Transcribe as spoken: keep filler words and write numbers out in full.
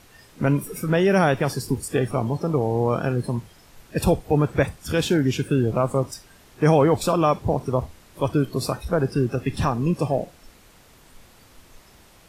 Men för mig är det här ett ganska stort steg framåt ändå, och är liksom ett hopp om ett bättre tjugo tjugofyra, för att det har ju också alla parter varit, varit ute och sagt väldigt tydligt att vi kan inte ha